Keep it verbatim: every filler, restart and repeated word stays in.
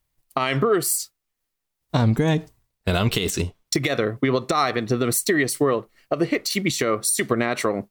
I'm Bruce. I'm Greg. And I'm Casey. Together, we will dive into the mysterious world of the hit T V show Supernatural.